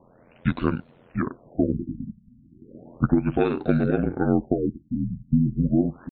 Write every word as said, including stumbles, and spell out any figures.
you can, yeah, go on. Because if I, on the moment, I fight,